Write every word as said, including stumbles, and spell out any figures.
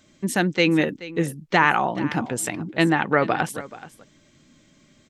something that is that all encompassing and that robust.